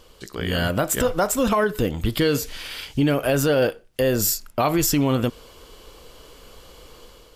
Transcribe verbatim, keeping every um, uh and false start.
Basically, yeah, that's yeah. the that's the hard thing because, you know, as a as obviously one of the